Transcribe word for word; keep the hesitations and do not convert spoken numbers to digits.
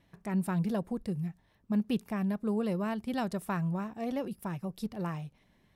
การฟังที่เราพูดถึงอ่ะมันปิดการรับรู้เลยว่าที่เราจะฟังว่าเอ้ยแล้วอีกฝ่ายเขาคิดอะไร